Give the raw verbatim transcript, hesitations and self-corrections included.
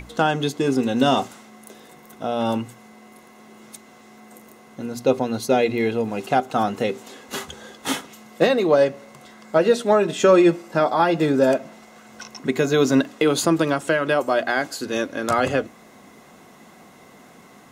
time just isn't enough. Um, and the stuff on the side here is all my Kapton tape. Anyway, I just wanted to show you how I do that, because it was an it was something I found out by accident, and I have